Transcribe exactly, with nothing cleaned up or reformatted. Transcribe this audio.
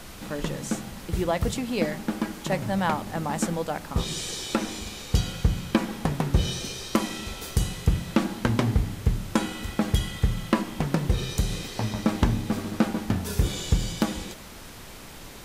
purchase. If you like what you hear, check them out at my symbol dot com.